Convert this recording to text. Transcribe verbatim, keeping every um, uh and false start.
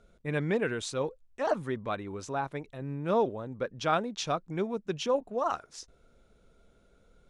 In a minute or so, everybody was laughing, and no one but Johnny Chuck knew what the joke was.